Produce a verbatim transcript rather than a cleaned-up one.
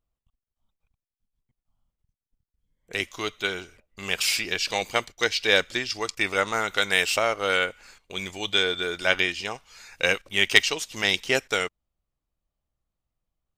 Écoute, euh, merci. Euh, Je comprends pourquoi je t'ai appelé. Je vois que tu es vraiment un connaisseur euh, au niveau de, de- de la région. Euh, il y a quelque chose qui m'inquiète un